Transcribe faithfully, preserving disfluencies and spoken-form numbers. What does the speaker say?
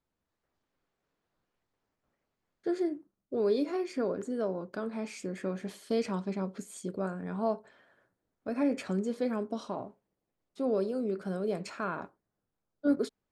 就是我一开始我记得我刚开始的时候是非常非常不习惯，然后我一开始成绩非常不好，就我英语可能有点差，